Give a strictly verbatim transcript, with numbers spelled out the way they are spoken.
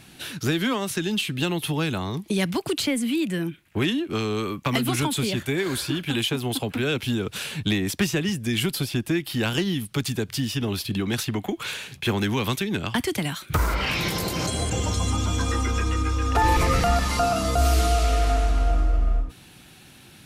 Vous avez vu, hein, Céline, je suis bien entouré là. Hein. Il y a beaucoup de chaises vides. Oui, euh, pas mal Elles de jeux de société aussi, puis les chaises vont se remplir, et puis euh, les spécialistes des jeux de société qui arrivent petit à petit ici dans le studio. Merci beaucoup. Puis rendez-vous à vingt et une heures. À tout à l'heure.